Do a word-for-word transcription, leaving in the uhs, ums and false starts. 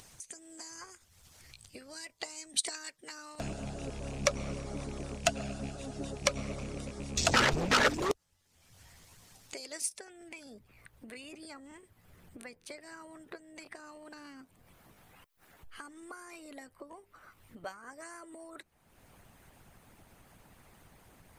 Your time start now. తెలుస్తుంది వీర్యం వెచ్చగా ఉంటుంది కావున అమ్మాయిలకు బాగా మూర్